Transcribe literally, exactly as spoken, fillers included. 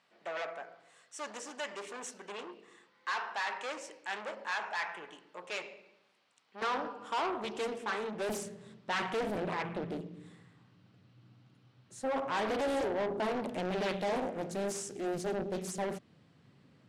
developer. So this is the difference between app package and the app activity. Okay. Now how we can find this package and activity? So I already opened emulator which is using Pixel.